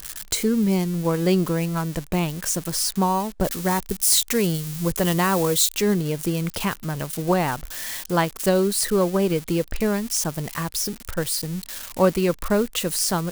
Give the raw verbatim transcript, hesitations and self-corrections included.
two men were lingering on the banks of a small but rapid stream within an hour's journey of the encampment of Webb, like those who awaited the appearance of an absent person or the approach of some